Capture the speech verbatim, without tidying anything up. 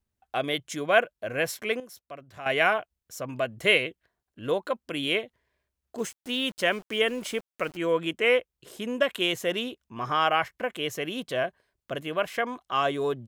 अमेच्युवर् रेस्लिङ्ग् स्पर्धाया सम्बद्धे लोकप्रिये कुश्तीचैम्पियन्शिप्प्रतियोगिते हिन्दकेसरी महाराष्ट्रकेसरी च प्रतिवर्षम् आयोज्यन्ते।